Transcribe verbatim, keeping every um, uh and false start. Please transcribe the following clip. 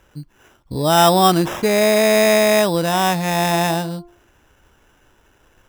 Well, I wanna share what I have.